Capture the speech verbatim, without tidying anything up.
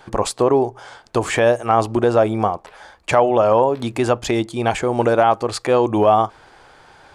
prostoru. To vše nás bude zajímat. Čau Leo, díky za přijetí našeho moderátorského dua.